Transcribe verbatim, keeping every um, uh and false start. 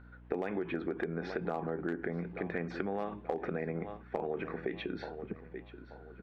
The languages within the Siddharma grouping contain similar, alternating phonological features.